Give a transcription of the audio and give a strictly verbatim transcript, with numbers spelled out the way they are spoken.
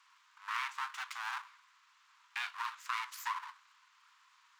nine five two two, eight one five seven.